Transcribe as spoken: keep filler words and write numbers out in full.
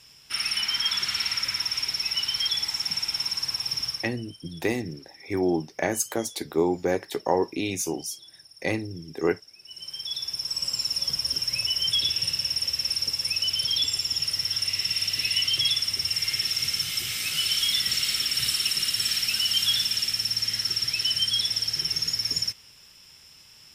And then he would ask us to go back to our easels and repeat.